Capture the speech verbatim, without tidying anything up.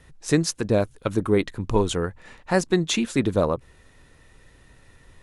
since the death of the great composer, has been chiefly developed